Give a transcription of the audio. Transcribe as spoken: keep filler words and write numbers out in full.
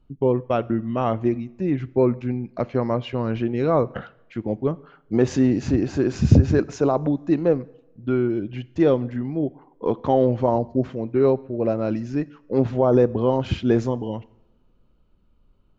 Je parle pas de ma vérité, je parle d'une affirmation en général, tu comprends? Mais c'est c'est- c'est- c'est- c'est- c'est la beauté même de, du terme, du mot. Euh, Quand on va en profondeur pour l'analyser, on voit les branches, les embranches.